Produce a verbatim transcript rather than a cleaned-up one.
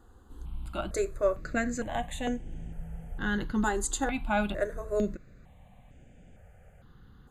It's got a deeper cleansing action, and it combines cherry powder and jojoba.